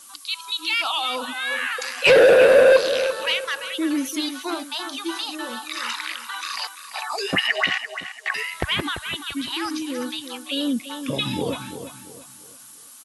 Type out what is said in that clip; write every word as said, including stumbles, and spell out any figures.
Uh-oh. Grandma brings you meat to make you fit. Grandma brings you kale to make you big.